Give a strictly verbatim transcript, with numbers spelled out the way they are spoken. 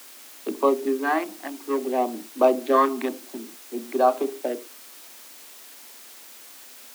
It was designed and programmed by John Gibson with graphics by